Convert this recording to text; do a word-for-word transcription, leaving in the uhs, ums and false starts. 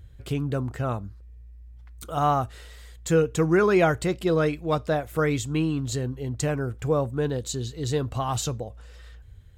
kingdom come. Uh, to to really articulate what that phrase means in, in ten or twelve minutes is, is impossible.